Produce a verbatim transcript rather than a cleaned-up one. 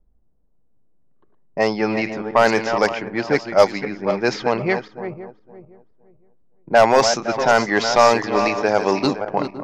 And you'll need to find and select your music. I'll be using this one here. Now, most of the time, your songs will need to have a loop point.